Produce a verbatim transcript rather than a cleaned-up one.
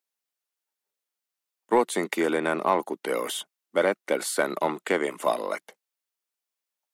Ruotsinkielinen alkuteos Berättelsen om Kevinfallet.